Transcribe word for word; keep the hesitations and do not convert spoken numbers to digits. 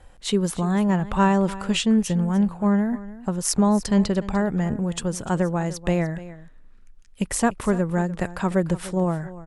She was lying on a pile of cushions in one corner of a small tented apartment which was otherwise bare, except for the rug that covered the floor.